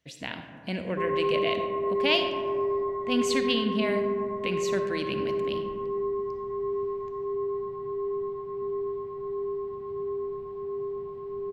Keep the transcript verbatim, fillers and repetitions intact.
now in order to get in, okay? Thanks for being here. Thanks for breathing with me.